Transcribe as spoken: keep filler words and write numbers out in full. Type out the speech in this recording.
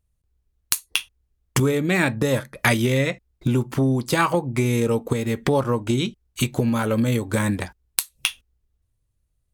Dwe me adek aye lupur chako gero kwede potogi I kumalo me Uganda.